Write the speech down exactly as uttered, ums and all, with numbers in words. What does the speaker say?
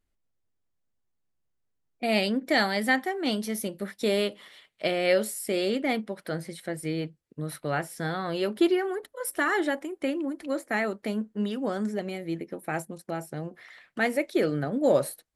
É, então, exatamente assim, porque é, eu sei da importância de fazer musculação e eu queria muito gostar, eu já tentei muito gostar. Eu tenho mil anos da minha vida que eu faço musculação, mas é aquilo, não gosto.